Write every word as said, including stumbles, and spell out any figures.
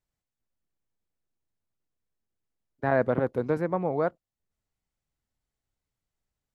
Dale, perfecto. Entonces vamos a jugar.